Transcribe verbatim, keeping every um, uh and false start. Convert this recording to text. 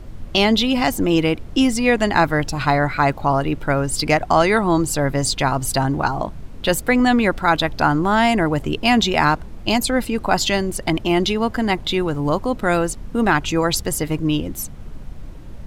Angie has made it easier than ever to hire high-quality pros to get all your home service jobs done well. Just bring them your project online or with the Angie app, answer a few questions, and Angie will connect you with local pros who match your specific needs.